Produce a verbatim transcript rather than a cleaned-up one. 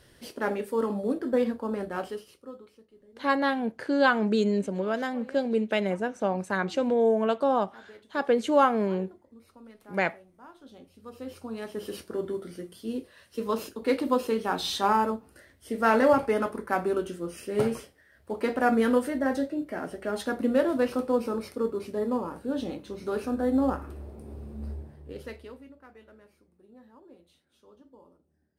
Para mim foram muito bem recomendados esses produtos aqui. ถ้านั่งเครื่องบินสมมุติว่านั่งเครื่องบินไปไหนสัก สองถึงสาม ชั่วโมงแล้วก็ถ้าเป็นช่วงแบบSe vocês conhecem esses produtos aqui, se você, o que que vocês acharam, se valeu a pena pro cabelo de vocês, porque pra mim é novidade aqui em casa, que eu acho que é a primeira vez que eu tô usando os produtos da Inoar, viu gente? Os dois são da Inoar. Esse aqui eu vi no cabelo da minha sobrinha, realmente, show de bola.